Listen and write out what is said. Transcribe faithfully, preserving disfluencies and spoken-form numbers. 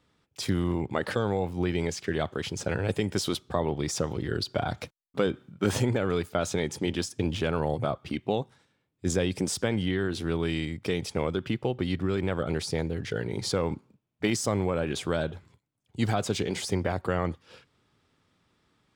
to my current role of leading a security operations center. And I think this was probably several years back. But the thing that really fascinates me just in general about people is that you can spend years really getting to know other people, but you'd really never understand their journey. So based on what I just read, you've had such an interesting background.